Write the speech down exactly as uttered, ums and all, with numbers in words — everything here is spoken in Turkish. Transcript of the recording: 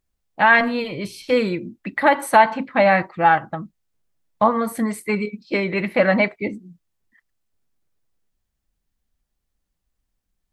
Yani şey birkaç saat hep hayal kurardım. Olmasını istediğim şeyleri falan hep göz